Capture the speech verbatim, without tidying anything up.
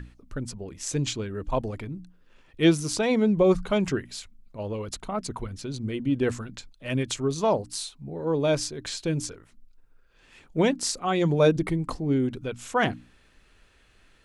the principle essentially Republican, is the same in both countries, although its consequences may be different and its results more or less extensive. Whence I am led to conclude that France